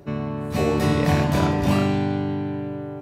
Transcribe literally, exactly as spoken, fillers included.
four, we add uh, one.